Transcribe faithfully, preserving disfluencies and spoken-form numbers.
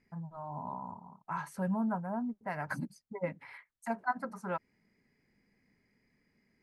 あのーあ、そういうもんなんだな、みたいな感じで、若干ちょっとそれは